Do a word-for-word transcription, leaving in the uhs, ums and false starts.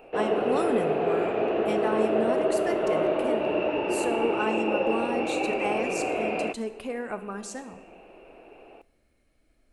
I am alone in the world, and I am not expected at Kendall, so I am obliged to ask and to take care of myself.